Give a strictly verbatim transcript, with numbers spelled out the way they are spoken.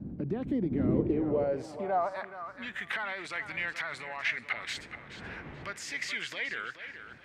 A decade ago, it was, you know, you could kind of, it was like the New York Times and the Washington Post. But six years later,